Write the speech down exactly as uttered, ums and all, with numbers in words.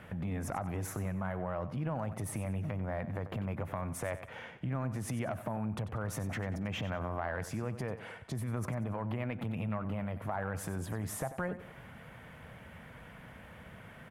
is obviously in my world. You don't like to see anything that, that can make a phone sick. You don't like to see a phone-to-person transmission of a virus. You like to, to see those kind of organic and inorganic viruses very separate.